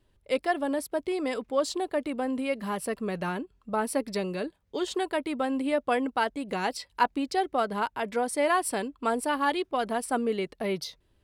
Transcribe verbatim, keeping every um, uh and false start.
एकर वनस्पतिमे उपोष्णकटिबन्धीय घासक मैदान, बाँसक जङ्गल, उष्णकटिबन्धीय पर्णपाती गाछ आ पिचर पौधा आ ड्रोसेरा सन मांसाहारी पौधा सम्मिलित अछि।